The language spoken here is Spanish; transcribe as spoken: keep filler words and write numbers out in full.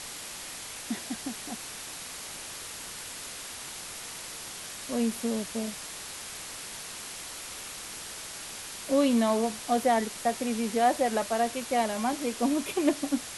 Uy, súper. Uy, no, o sea, el sacrificio de hacerla para que quedara más y como que no.